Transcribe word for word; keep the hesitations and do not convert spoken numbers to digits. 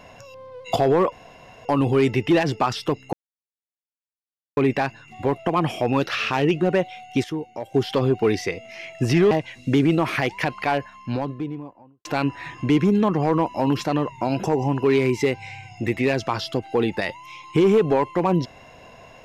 খবৰ অনুসৰি দিতিৰাজ বাস্তৱ কলিতা বৰ্তমান সময়ত শাৰীৰিকভাৱে কিছু অসুস্থ হৈ পৰিছে। যিৰ বিভিন্ন সাক্ষাৎকাৰ মত বিনিময় অনুষ্ঠান বিভিন্ন ধৰণৰ অনুষ্ঠানত অংশগ্ৰহণ কৰি আহিছে দিতিৰাজ বাস্তৱ কলিতাই। সেয়েহে বৰ্তমান